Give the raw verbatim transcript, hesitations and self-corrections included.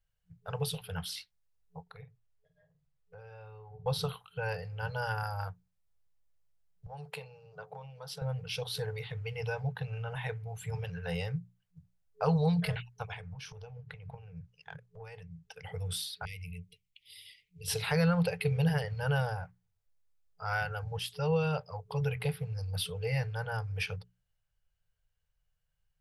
انا بثق في نفسي. اوكي. أه وبثق آه، ان انا ممكن اكون مثلا الشخص اللي بيحبني ده ممكن ان انا احبه في يوم من الايام، او ممكن حتى ما احبوش، وده ممكن يكون يعني وارد الحدوث عادي جدا. بس الحاجة اللي انا متأكد منها ان انا على مستوى او قدر كافي من المسؤولية ان انا مش هضر.